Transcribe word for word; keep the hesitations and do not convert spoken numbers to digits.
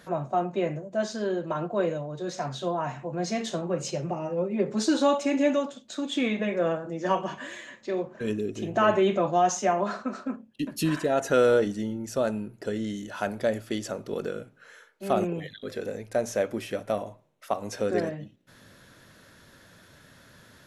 蛮方便的，但是蛮贵的。我就想说，哎，我们先存会钱吧，也不是说天天都出出去那个，你知道吧？就对对对挺大的对，一本花销。居居家车已经算可以涵盖非常多的范围了，嗯，我觉得暂时还不需要到房车这个地对。